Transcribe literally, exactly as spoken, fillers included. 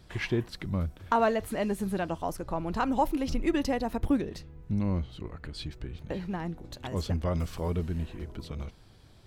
Gestellt gemein. Aber letzten Endes sind sie dann doch rausgekommen und haben hoffentlich den Übeltäter verprügelt. No, so aggressiv bin ich nicht. Äh, nein, gut. Alles Außerdem war eine Frau, da bin ich eh besonders